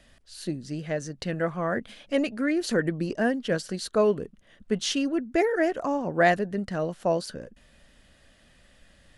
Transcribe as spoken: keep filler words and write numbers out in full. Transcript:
Susie has a tender heart, and it grieves her to be unjustly scolded, but she would bear it all rather than tell a falsehood.